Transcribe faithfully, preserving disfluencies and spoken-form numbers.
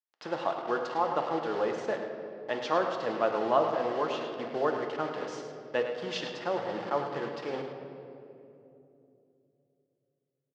to the hut where Todd the hunter lay sick, and charged him by the love and worship he bore to the Countess that he should tell him how he could obtain